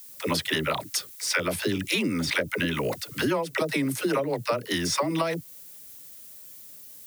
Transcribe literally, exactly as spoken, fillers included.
där de skriver att Sellafield In släpper ny låt. Vi har spelat in fyra låtar i Sunlight.